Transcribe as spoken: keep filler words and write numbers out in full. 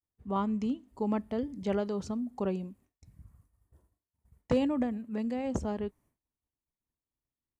வாந்தி, குமட்டல், ஜலதோஷம் குறையும். தேனுடன் வெங்காய சாறு